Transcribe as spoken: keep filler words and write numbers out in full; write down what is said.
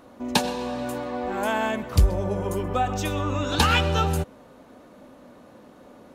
I'm cold, but you